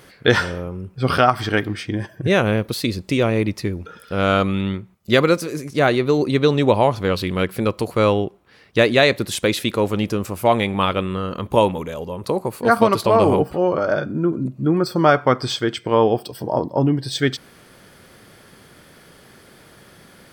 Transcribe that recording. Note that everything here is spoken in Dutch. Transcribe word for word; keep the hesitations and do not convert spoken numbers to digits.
Ja, um, zo'n grafische rekenmachine. Ja, ja, precies. Een T I eenentachtig. Um, ja, maar dat, ja, je, wil, je wil nieuwe hardware zien, maar ik vind dat toch wel... Jij, jij hebt het er specifiek over niet een vervanging, maar een, een Pro-model dan, toch? Of, ja, of gewoon wat een is Pro. Dan of, of, uh, noem, noem het van mij apart de Switch Pro, of, of al, al noem het de Switch...